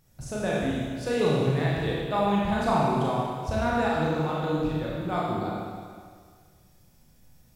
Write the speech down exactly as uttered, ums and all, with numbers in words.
ဆက်လက်ပြီးစက်ရုံဝန်ထမ်းဖြစ်တာဝန်ထမ်းဆောင်မှုကြောင့်ဆန္ဒပြအလုပ်သမားတို့ဖြစ်တဲ့ဦးလာကူက